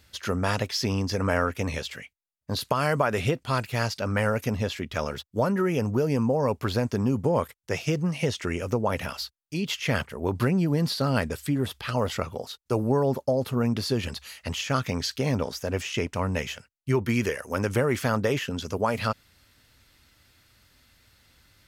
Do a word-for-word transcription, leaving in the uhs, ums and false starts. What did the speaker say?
dramatic scenes in American history. Inspired by the hit podcast American History Tellers, Wondery and William Morrow present the new book, The Hidden History of the White House. Each chapter will bring you inside the fierce power struggles, the world-altering decisions, and shocking scandals that have shaped our nation. You'll be there when the very foundations of the White House